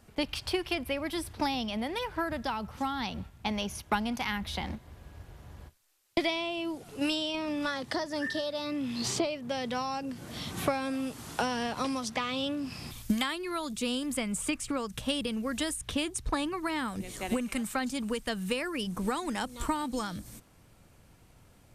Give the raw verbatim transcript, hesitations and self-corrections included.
The two kids, they were just playing, and then they heard a dog crying, and they sprung into action. Today, me and my cousin Kaden saved the dog from uh, almost dying. Nine-year-old James and six-year-old Kaden were just kids playing around when confronted with a very grown-up problem.